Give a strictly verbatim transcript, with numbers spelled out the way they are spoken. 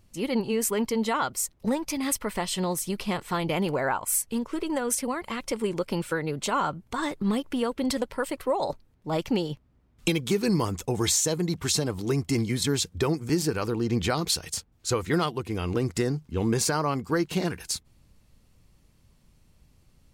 you didn't use LinkedIn Jobs. LinkedIn has professionals you can't find anywhere else, including those who aren't actively looking for a new job, but might be open to the perfect role, like me. In a given month, over seventy percent of LinkedIn users don't visit other leading job sites. So if you're not looking on LinkedIn, you'll miss out on great candidates